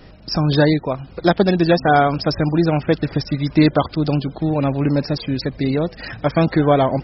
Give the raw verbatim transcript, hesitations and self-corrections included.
sans jaillir quoi. La fin d'année déjà ça, ça symbolise en fait les festivités partout, donc du coup on a voulu mettre ça sur cette période afin que voilà on